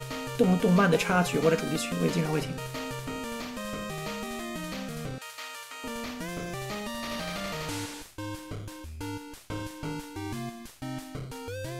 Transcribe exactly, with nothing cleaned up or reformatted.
动不动慢的插曲或者主题曲，我也经常会听。